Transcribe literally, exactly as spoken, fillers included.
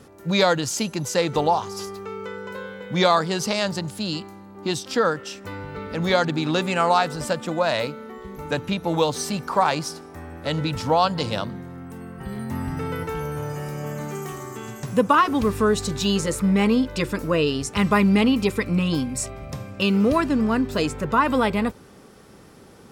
We are to seek and save the lost. We are his hands and feet, his church, and we are to be living our lives in such a way that people will see Christ and be drawn to him. The Bible refers to Jesus many different ways and by many different names. In more than one place, the Bible identifies